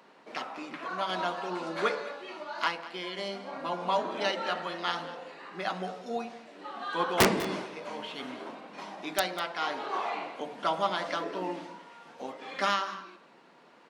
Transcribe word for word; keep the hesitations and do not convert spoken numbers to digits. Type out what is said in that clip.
Taki puna na tolu we ai kere mau mau ia ia mo nga me amo ui ko do ni e o semi i kai nga kai o tawanga i tau tolu o ka